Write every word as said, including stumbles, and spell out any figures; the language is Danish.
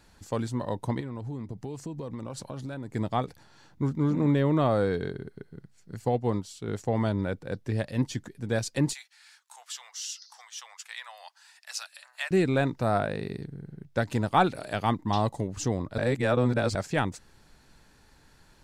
for ligesom at komme ind under huden på både fodbold, men også, også landet generelt. Nu, nu, nu nævner øh, forbundsformanden, at, at det her anti, deres antikorruptionskommission skal ind over. Altså, er det et land, der, der generelt er ramt meget af korruption? Eller ikke er der noget, der er fjernt?